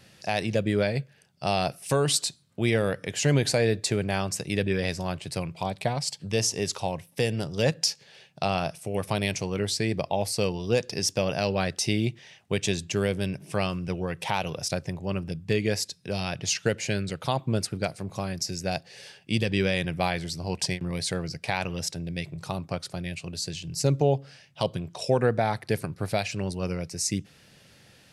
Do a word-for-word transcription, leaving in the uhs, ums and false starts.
at E W A. Uh, first, we are extremely excited to announce that E W A has launched its own podcast. This is called FinLit uh, for financial literacy, but also Lit is spelled L Y T, which is driven from the word catalyst. I think one of the biggest uh, descriptions or compliments we've got from clients is that E W A and advisors and the whole team really serve as a catalyst into making complex financial decisions simple, helping quarterback different professionals, whether it's a C P A